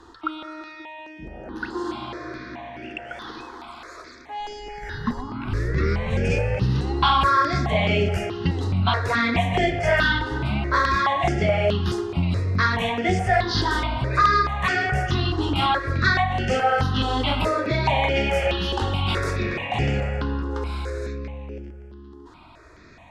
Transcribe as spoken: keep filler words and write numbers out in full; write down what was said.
Holiday, my kind of good time. Holiday, I'm in the sunshine. I'm dreaming of a unforgettable day.